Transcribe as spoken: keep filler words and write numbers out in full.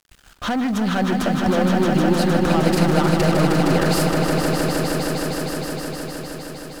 Hundreds and hundreds of glowing reviews for the product have knocked out over the years.